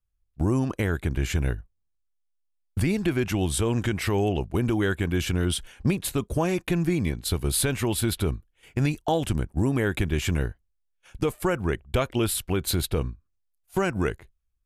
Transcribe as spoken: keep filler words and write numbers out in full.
Room air conditioner. The individual zone control of window air conditioners meets the quiet convenience of a central system in the ultimate room air conditioner. The Frederick Ductless Split System. Frederick.